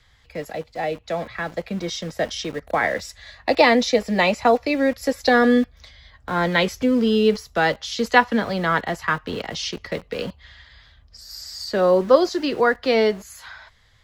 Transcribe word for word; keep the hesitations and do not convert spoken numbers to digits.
because I, I don't have the conditions that she requires. Again, she has a nice healthy root system, uh, nice new leaves, but she's definitely not as happy as she could be. So those are the orchids